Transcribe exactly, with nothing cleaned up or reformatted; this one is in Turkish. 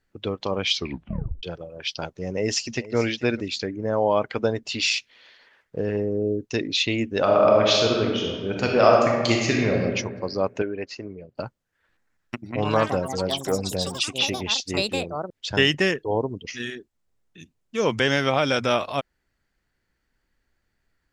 Bu dört araç da güzel araçlardı. Yani eski teknolojileri de işte yine o arkadan itiş e, te, şeyi de araçları da güzel oluyor. Tabii artık getirmiyorlar çok fazla, hatta üretilmiyor da. Onlar da birazcık önden çekişe geçti diye biliyorum. Sen, Şeyde doğru mudur? E, yo B M W hala da